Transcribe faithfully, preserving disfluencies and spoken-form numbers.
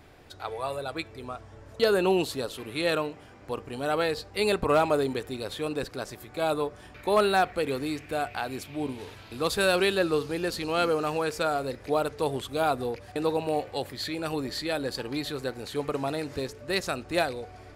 abogado de la víctima, cuyas denuncias surgieron por primera vez en el programa de investigación Desclasificado con la periodista Adisburgo. El doce de abril del dos mil diecinueve, una jueza del cuarto juzgado, siendo como Oficina Judicial de Servicios de Atención Permanentes de Santiago,